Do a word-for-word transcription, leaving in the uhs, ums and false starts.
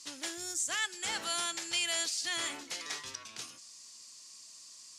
I never need a shine.